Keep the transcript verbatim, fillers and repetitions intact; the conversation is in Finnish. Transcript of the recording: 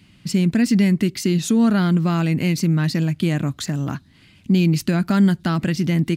presidentiksi suoraan vaalin ensimmäisellä kierroksella. Niinistöä kannattaa presidentti